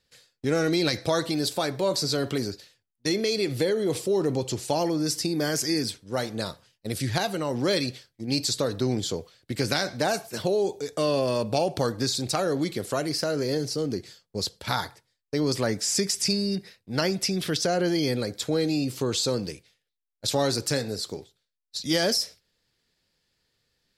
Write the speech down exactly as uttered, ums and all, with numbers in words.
You know what I mean? Like parking is five bucks in certain places. They made it very affordable to follow this team as is right now. And if you haven't already, you need to start doing so. Because that, that whole uh, ballpark this entire weekend, Friday, Saturday, and Sunday, was packed. I think it was like sixteen, nineteen for Saturday, and like twenty for Sunday, as far as attendance goes. So yes,